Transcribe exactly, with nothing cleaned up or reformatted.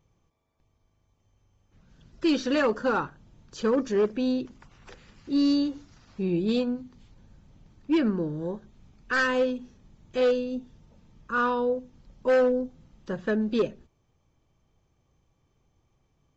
第十六课求值 B 一语音韵母 I A O O 的分辨。